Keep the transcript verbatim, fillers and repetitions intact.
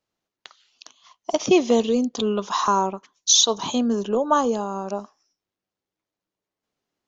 A tiberrint n lebḥer, cceḍḥ-im d lumayaṛ.